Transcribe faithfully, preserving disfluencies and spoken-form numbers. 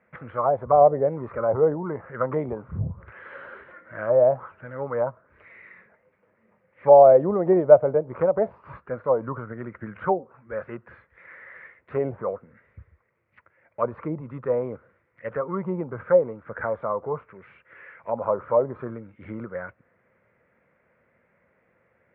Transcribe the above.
Så rejser bare op igen. Vi skal da høre juleevangeliet. Ja, ja, den er god med jer. For uh, juleevangeliet er i hvert fald den, vi kender bedst. Den står i Lukas evangeliet kapitel to, vers et til fjorten. Og det skete i de dage, at der udgik en befaling fra kejser Augustus om at holde folketælling i hele verden.